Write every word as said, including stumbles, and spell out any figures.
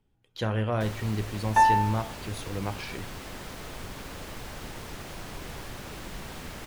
Carrera est une des plus anciennes marques sur le marché.